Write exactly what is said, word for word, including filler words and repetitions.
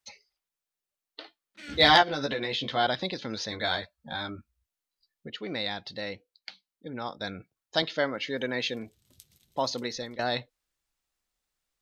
Yeah, I have another donation to add. I think it's from the same guy, um, which we may add today. If not, then thank you very much for your donation. Possibly same guy.